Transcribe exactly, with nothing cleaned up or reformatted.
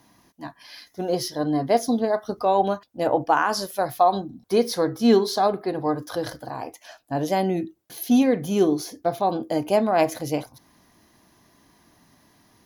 Nou, toen is er een uh, wetsontwerp gekomen uh, op basis waarvan dit soort deals zouden kunnen worden teruggedraaid. Nou, er zijn nu vier deals waarvan uh, Canberra heeft gezegd